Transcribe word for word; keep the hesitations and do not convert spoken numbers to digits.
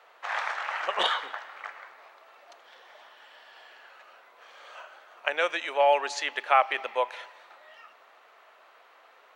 I know that you've all received a copy of the book.